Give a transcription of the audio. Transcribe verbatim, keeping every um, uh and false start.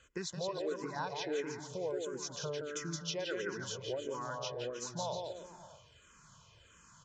This is where the actuating force is turned two generators, one large and one small.